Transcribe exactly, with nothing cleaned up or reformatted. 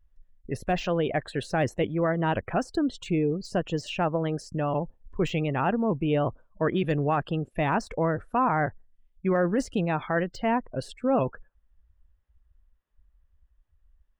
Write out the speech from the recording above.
especially exercise that you are not accustomed to, such as shoveling snow, pushing an automobile, or even walking fast or far, you are risking a heart attack, a stroke,